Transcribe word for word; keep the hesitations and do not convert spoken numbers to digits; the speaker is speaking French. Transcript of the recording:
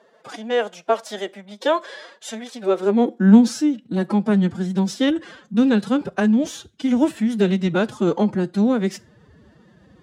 primaire du Parti républicain, celui qui doit vraiment lancer la campagne présidentielle, Donald Trump annonce qu'il refuse d'aller débattre en plateau avec